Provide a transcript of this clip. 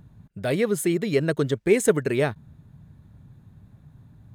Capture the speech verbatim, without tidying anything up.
தயவுசெய்து என்ன கொஞ்சம் பேச விடறியா?